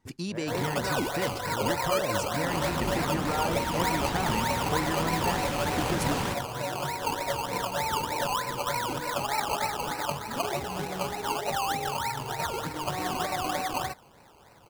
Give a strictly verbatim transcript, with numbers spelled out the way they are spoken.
With eBay Guaranteed Fit, your part is guaranteed to fit your ride every time or your money back. Because